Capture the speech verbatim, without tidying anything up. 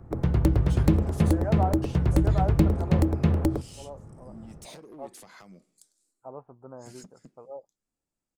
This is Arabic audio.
يتحرقوا ويتفحموا. خلاص ربنا يهديك. خلاص